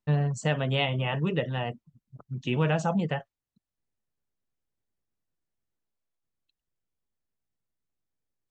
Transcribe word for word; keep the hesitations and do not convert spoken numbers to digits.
À, sao mà nhà nhà anh quyết định là chuyển qua đó sống vậy ta?